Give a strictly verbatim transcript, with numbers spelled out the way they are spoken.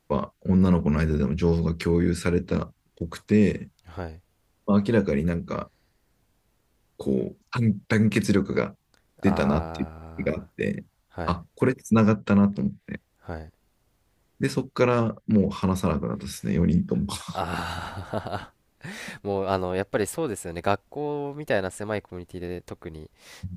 ぱ女の子の間でも情報が共有されたっぽくて、はい。まあ、明らかになんか、こう、団団結力が出たなっていう気がああって、あ、はい。あ、これ繋がったなと思って。はい。で、そこからもう話さなくなったですね、よにんとも。ああもう、あの、やっぱりそうですよね。学校みたいな狭いコミュニティで特に